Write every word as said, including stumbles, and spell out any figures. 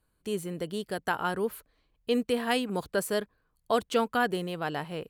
تی زندگی کا تعارف انتہائی مختصر اور چونکا دینے والا ہے ۔